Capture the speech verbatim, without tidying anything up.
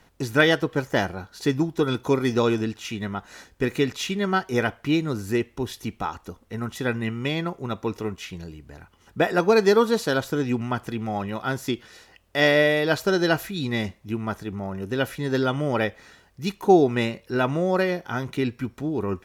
sdraiato per terra, seduto nel corridoio del cinema, perché il cinema era pieno zeppo stipato e non c'era nemmeno una poltroncina libera. Beh, La Guerra dei Roses è la storia di un matrimonio, anzi è la storia della fine di un matrimonio, della fine dell'amore, di come l'amore, anche il più puro,